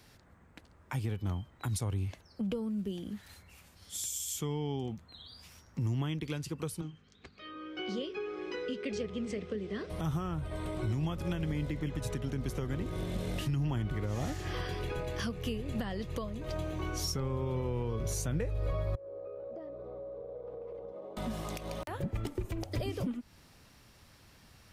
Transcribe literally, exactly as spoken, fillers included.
I get it now. I'm sorry. Don't be. So, నువ్వు మా ఇంటికి లంచ్కి ఎప్పుడు వస్తున్నావు? ఏ ఇక్కడ జరిగింది సరిపోలేదా? ఆహా, నువ్వు మాత్రం నన్ను మీ ఇంటికి పిలిపించి తిట్లు తినిపిస్తావు కానీ నువ్వు మా ఇంటికి రావా? Okay, valid point. So Sunday? లేదు.